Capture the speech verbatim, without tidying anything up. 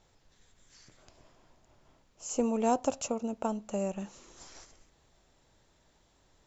симулятор черной пантеры